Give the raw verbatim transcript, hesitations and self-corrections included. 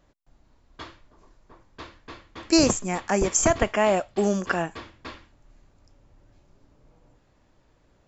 песня а я вся такая умка